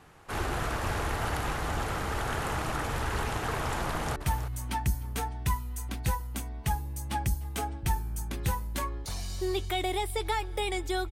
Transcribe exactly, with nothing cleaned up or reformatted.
निकड़ रस गाडन जो